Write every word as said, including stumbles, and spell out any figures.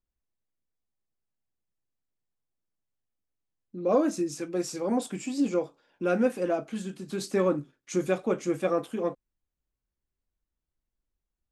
Bah ouais, c'est c'est bah, c'est vraiment ce que tu dis, genre, la meuf, elle a plus de testostérone. Tu veux faire quoi? Tu veux faire un truc,